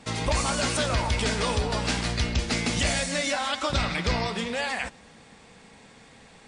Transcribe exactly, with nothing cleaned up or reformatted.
Ponavlja se rock'n'roll, jedne jako davne godine.